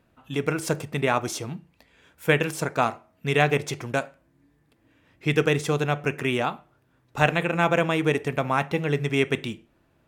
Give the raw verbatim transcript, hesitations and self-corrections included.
Liberal സഖ്യത്തിന്റെ ആവശ്യം federal സർക്കാർ നിരാകരിച്ചിട്ടുണ്ട്. ഹിതപരിശോധനാ പ്രക്രിയ, ഭരണഘടനാപരമായി വരുത്തേണ്ട മാറ്റങ്ങൾ എന്നിവയെപ്പറ്റി